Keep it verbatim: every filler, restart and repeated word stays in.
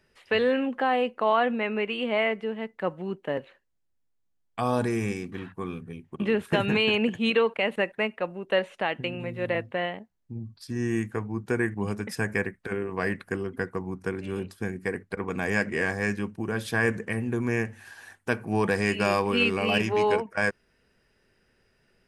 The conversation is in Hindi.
फिल्म का एक और मेमोरी है जो है कबूतर। अरे बिल्कुल जो बिल्कुल। उसका मेन हीरो कह सकते हैं, कबूतर स्टार्टिंग में जो रहता है। जी, कबूतर एक बहुत अच्छा कैरेक्टर, वाइट कलर का कबूतर जो जी इसमें कैरेक्टर बनाया गया है, जो पूरा शायद एंड में तक वो जी रहेगा, वो जी जी लड़ाई वो भी करता है।